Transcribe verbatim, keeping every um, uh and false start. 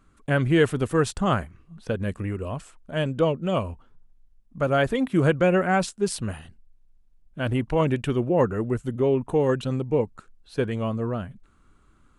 am here for the first time," said Nekhludoff, "and don't know. But I think you had better ask this man." And he pointed to the warder with the gold cords and the book, sitting on the right.